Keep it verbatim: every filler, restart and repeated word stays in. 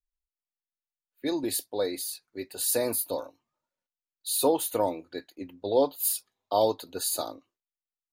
Fill this place with a sandstorm, so strong that it blots out the sun.